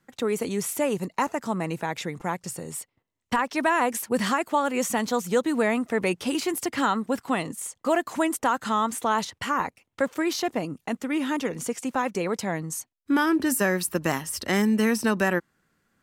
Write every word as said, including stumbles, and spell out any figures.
factories that use safe and ethical manufacturing practices. Pack your bags with high-quality essentials you'll be wearing for vacations to come with Quince. Go to quince.com slash pack for free shipping and three sixty-five day returns. Mom deserves the best, and there's no better